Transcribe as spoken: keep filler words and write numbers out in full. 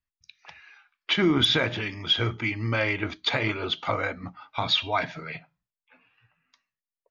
Two settings have been made of Taylor's poem "Huswifery".